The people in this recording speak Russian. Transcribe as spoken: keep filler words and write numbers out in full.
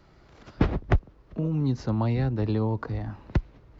умница моя далекая